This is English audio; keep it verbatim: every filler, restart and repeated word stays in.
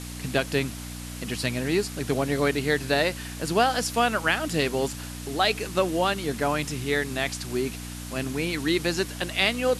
conducting interesting interviews like the one you're going to hear today, as well as fun roundtables like the one you're going to hear next week when we revisit an annual